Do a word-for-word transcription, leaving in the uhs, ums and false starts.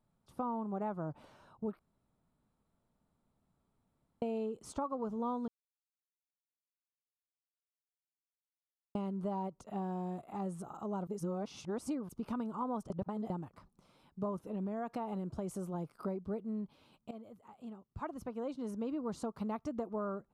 phone, whatever, would they struggle with loneliness, and that uh, as a lot of these it's becoming almost a pandemic, both in America and in places like Great Britain. And, you know, part of the speculation is maybe we're so connected that we're